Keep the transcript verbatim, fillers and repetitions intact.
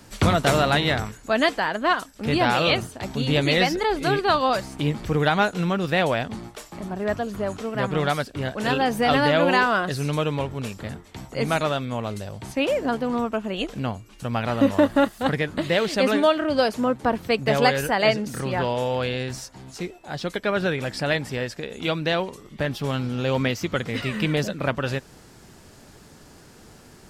Bona tarda, Laia. Bona tarda. Un Què dia tal? més. Aquí, dia divendres més, dos d'agost. I, I programa número deu, eh? Hem arribat als deu programes. deu programes. Ja, Una desena el, el de programes. És un número molt bonic, eh? A mi m'agrada molt el deu. Sí? És el teu número preferit? No, però m'agrada molt. Perquè deu sembla... És molt rodó, és molt perfecte, és l'excel·lència. És rodó, és... Sí, això que acabes de dir, l'excel·lència. És que jo amb deu penso en Leo Messi, perquè qui, qui més representa...